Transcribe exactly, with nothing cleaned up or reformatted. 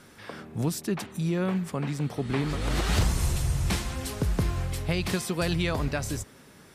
Wusstet ihr von diesem Problem? Hey, Chris Sorel hier und das ist